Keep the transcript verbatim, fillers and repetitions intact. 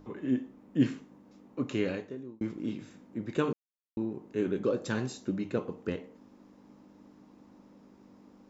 if if okay I tell you if if you become uh got a chance to become a pet